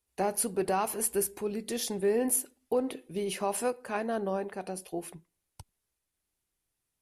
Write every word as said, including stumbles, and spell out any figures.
Dazu bedarf es des politischen Willens und, wie ich hoffe, keiner neuen Katastrophen.